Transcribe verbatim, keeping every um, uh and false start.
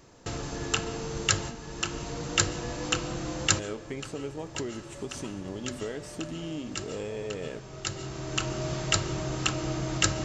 É, eu penso a mesma coisa, que, tipo assim, o universo ele é...